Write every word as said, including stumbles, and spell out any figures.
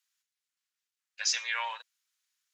Casemiro